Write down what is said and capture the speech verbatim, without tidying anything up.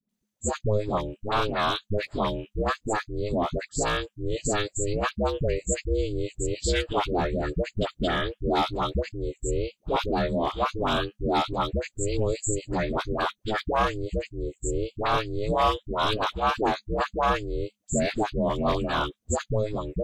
十會同亞雅力同厄澤爾和迪生以上是厄東地色伊爾子孫霍尼人的族長，亞騰的兒子霍尼和厄曼，亞騰的姊妹是提弗納，約巴爾的兒子亞爾汪、馬納哈特、厄巴爾、舍弗和奧南，則會同